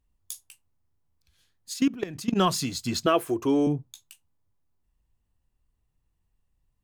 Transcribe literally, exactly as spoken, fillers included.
See plenty nurses dey snap photo.